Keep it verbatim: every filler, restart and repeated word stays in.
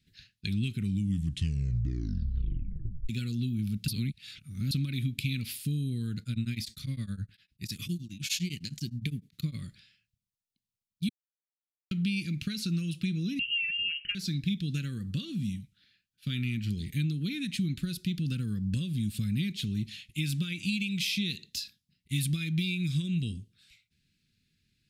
Like, look at a Louis Vuitton, bro. They got a Louis Vuitton. Uh, somebody who can't afford a nice car, they say, holy shit, that's a dope car. You be impressing those people, impressing people that are above you financially. And the way that you impress people that are above you financially is by eating shit, is by being humble.